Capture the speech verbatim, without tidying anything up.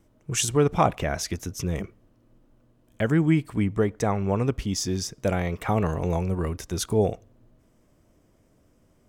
which is where the podcast gets its name. Every week, we break down one of the pieces that I encounter along the road to this goal.